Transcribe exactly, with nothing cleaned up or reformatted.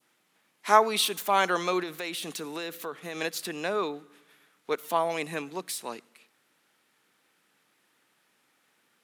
how we should find our motivation to live for him, and it's to know what following him looks like.